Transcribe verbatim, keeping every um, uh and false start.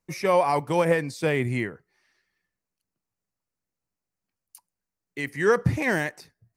show, I'll go ahead and say it here. If you're a parent